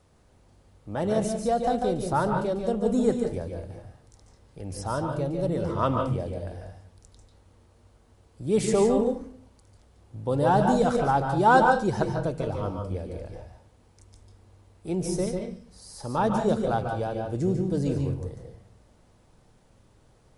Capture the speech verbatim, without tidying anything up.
मैंने अर्ज किया था कि इंसान के अंदर बदियत किया गया है, इंसान के अंदर इल्हाम किया गया है। ये शऊर बुनियादी अखलाकियात की हद तक इल्हाम किया गया है। इनसे समाजी अखलाकियात वजूद पजीर होते हैं।